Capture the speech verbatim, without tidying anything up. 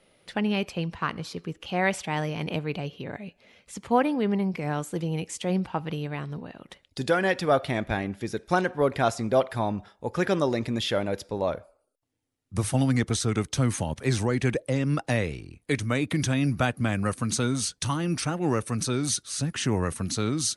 twenty eighteen partnership with Care Australia and Everyday Hero, supporting women and girls living in extreme poverty around the world. To donate to our campaign, visit planet broadcasting dot com or click on the link in the show notes below. The following episode of Tofop is rated M A. It may contain Batman references, time travel references, sexual references,